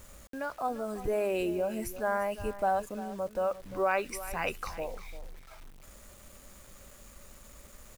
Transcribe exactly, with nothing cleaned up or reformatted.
Uno o dos de ellos están equipados con el motor Bright Cycle.